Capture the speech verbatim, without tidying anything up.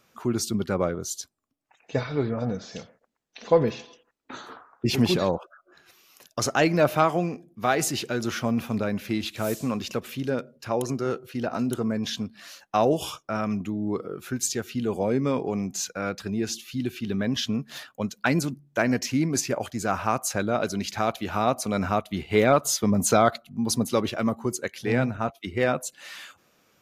Cool, dass du mit dabei bist. Ja, hallo Johannes. Ja. Ich freue mich. Ich mich auch. Aus eigener Erfahrung weiß ich also schon von deinen Fähigkeiten und ich glaube, viele Tausende, viele andere Menschen auch. Ähm, du füllst ja viele Räume und äh, trainierst viele, viele Menschen. Und ein so deiner Themen ist ja auch dieser Heartseller, also nicht hart wie hart, sondern hart wie Herz. Wenn man es sagt, muss man es, glaube ich, einmal kurz erklären, hart wie Herz.